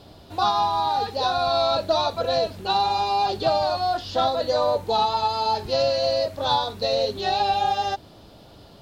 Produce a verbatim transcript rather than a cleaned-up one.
Моя добре знаю, що в любові правди нет.